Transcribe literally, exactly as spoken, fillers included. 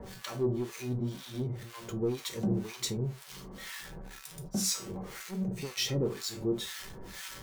W A D E, not wait as in waiting. So, the field shadow is a good